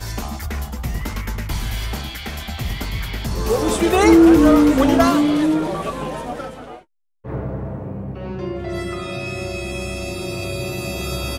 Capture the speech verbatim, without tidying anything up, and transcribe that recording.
Vous me suivez? On y va?